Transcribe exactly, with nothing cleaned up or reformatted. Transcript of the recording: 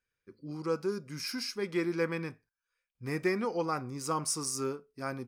uğradığı düşüş ve gerilemenin nedeni olan nizamsızlığı, yani